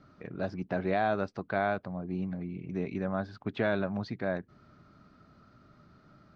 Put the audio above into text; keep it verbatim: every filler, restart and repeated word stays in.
eh, las guitarreadas, tocar, tomar vino y, y de- y demás, escuchar la música